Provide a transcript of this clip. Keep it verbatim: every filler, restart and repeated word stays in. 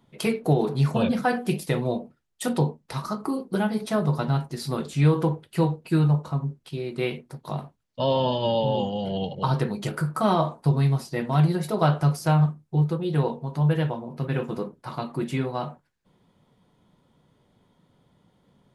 結構日本にはい。入ってきても、ちょっと高く売られちゃうのかなって、その需要と供給の関係でとか、あ思って。あ、であ、も逆かと思いますね。周りの人がたくさんオートミールを求めれば求めるほど高く需要が